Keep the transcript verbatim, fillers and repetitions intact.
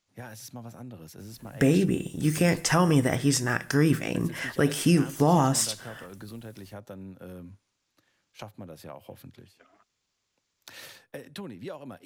Baby, you can't tell me that he's not grieving. Like, he lost. Gesundheitlich hat, dann ähm, schafft man das ja auch hoffentlich. Äh, Toni, wie auch immer.